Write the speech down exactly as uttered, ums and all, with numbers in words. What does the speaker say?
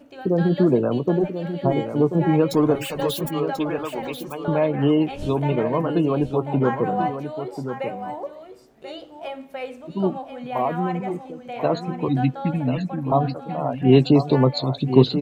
Tension क्यों ले रहा है? वो तो देख टेंशन खा लेगा, वो उसने सीनियर छोड़ कर वो उसने सीनियर छोड़ कर वो कि भाई मैं ये जॉब नहीं करूंगा, मैं तो ये वाली पोस्ट की जॉब करूंगा, ये वाली पोस्ट की जॉब करूंगा। En Facebook como Juliana Vargas Quintero. ये चीज तो मत सोच की कोशिश